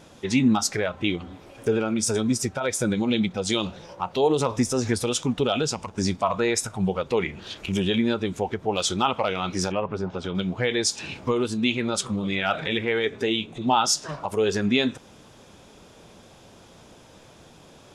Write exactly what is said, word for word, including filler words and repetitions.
Medellín más creativa. Desde la Administración Distrital extendemos la invitación a todos los artistas y gestores culturales a participar de esta convocatoria, que incluye líneas de enfoque poblacional para garantizar la representación de mujeres, pueblos indígenas, comunidad L G B T I Q más, afrodescendientes,